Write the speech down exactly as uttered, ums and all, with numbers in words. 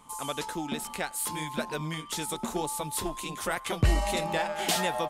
I'm the coolest cat, smooth like the moochers. Of course I'm talking crack and walking that. Never